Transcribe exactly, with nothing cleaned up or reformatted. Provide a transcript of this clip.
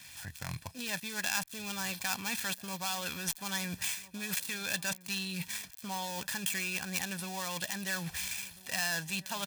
for example. Yeah, if you were to ask me when I got my first mobile, it was when I moved to a dusty, small country on the end of the world, and there, uh, the telephone